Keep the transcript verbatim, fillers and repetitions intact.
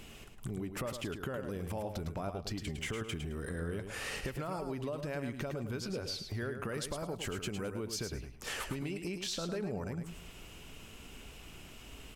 We trust you're currently involved in a Bible-teaching church in your area. If not, we'd love to have you come and visit us here at Grace Bible Church in Redwood City. We meet each Sunday morning